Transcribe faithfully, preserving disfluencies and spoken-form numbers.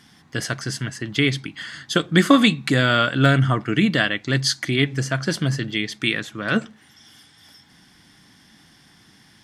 the success message J S P. So before we uh, learn how to redirect, let's create the success message J S P as well.